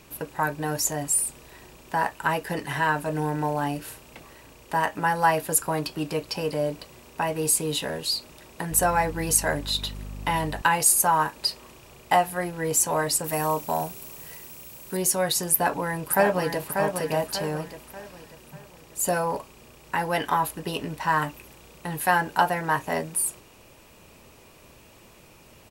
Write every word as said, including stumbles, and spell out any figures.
the prognosis that I couldn't have a normal life, that my life was going to be dictated by these seizures. And so I researched and I sought every resource available, resources that were incredibly that were difficult incredibly, to get to. So I went off the beaten path and found other methods